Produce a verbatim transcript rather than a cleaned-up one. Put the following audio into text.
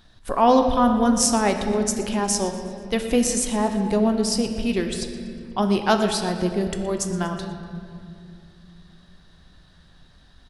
For all upon one side towards the castle, their faces have and go unto Saint Peter's. On the other side they go towards the mountain.